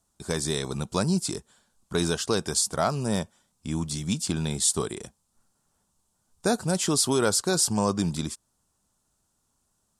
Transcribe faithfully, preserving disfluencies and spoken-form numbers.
хозяева на планете, произошла эта странная и удивительная история. Так начал свой рассказ с молодым дельфином.